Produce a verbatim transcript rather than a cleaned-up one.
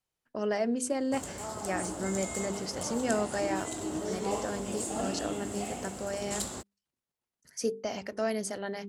olemiselle. Ja sitten mä miettinyt, että just esim. Jooga ja meditointi voisi olla niitä tapoja. Ja sitten ehkä toinen sellainen